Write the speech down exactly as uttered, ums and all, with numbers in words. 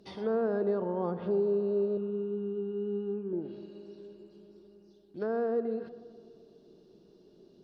الرحمن الرحيم مالك